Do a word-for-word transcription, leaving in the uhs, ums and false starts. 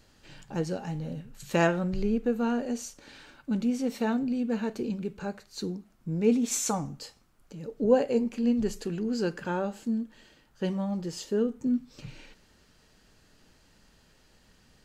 Also eine Fernliebe war es, und diese Fernliebe hatte ihn gepackt zu Melisande, der Urenkelin des Toulouser Grafen Raymond der Vierte.